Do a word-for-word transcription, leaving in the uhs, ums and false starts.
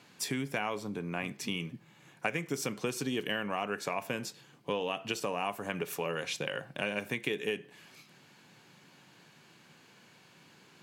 two thousand nineteen. I think the simplicity of Aaron Roderick's offense will allow, just allow for him to flourish there. I, I think it, it